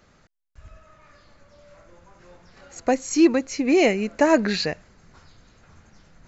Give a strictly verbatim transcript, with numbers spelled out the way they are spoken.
спасибо тебе и также